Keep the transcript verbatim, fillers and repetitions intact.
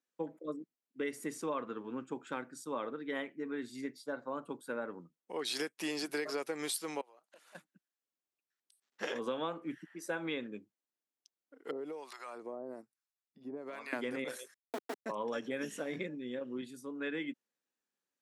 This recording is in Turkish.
Çok fazla bestesi vardır bunun. Çok şarkısı vardır. Genellikle böyle jiletçiler falan çok sever bunu. O jilet deyince direkt zaten Müslüm Baba. O zaman üç iki sen mi yendin? Öyle oldu galiba, aynen. Yine ben Abi yendim. Gene, vallahi gene sen yendin ya. Bu işin sonu nereye gitti?